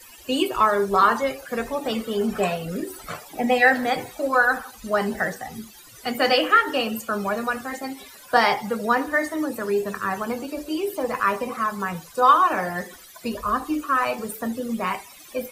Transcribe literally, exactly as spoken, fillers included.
These are logic, critical thinking games, and they are meant for one person. And so they have games for more than one person, but the one person was the reason I wanted to get these, so that I could have my daughter be occupied with something that is